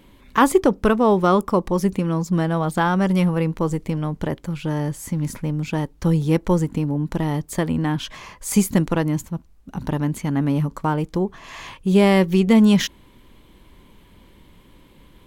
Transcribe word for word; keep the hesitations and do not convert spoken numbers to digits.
Asi to prvou veľkou pozitívnou zmenou, a zámerne hovorím pozitívnou, pretože si myslím, že to je pozitívum pre celý náš systém poradenstva a prevencia, najmä jeho kvalitu, je vydanie